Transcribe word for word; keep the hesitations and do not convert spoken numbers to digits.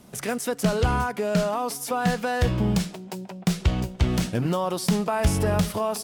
Als Grenzwetterlage aus zwei Welten. Im Nordosten beißt der Frost.